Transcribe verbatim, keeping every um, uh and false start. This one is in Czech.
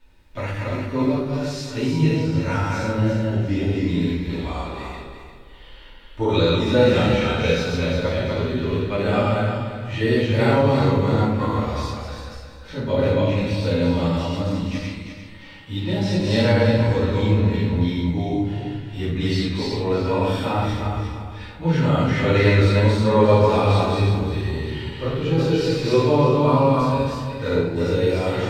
Prachrankova stejně ráno objevili rituály. Podle literární své kapitoly to vypadá, že je králová rovná prohlásit. Třeba velmi se nemá mazíčky. Jeden si měraje horním rybníku je blízko kolem Valchácha. Možná šalien znemostrovat zásazy vody, protože se si siloval do válce, kterou uzajáš